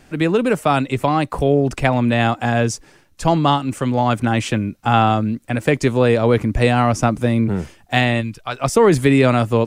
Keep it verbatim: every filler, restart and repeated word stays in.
It'd be a little bit of fun if I called Callum now as Tom Martin from Live Nation, um, and effectively I work in P R or something, mm. and I, I saw his video and I thought,